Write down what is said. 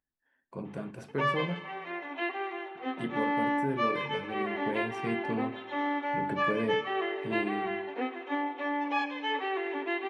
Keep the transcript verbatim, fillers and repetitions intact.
con tantas personas. Y por parte de lo de la delincuencia y todo lo que puede eh,